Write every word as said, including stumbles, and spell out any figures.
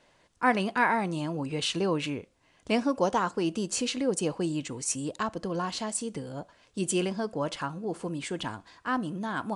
二零二二年五月十六日，联合国大会第七十六届会议主席阿卜杜拉沙希德以及联合国常务副秘书长阿明纳·莫